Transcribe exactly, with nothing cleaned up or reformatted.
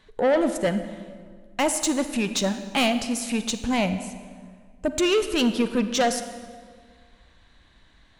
all of them, as to the future and his future plans. But do you think you could just